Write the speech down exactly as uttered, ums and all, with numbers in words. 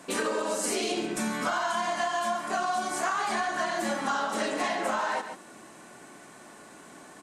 You'll see my love goes higher than a mountain can rise.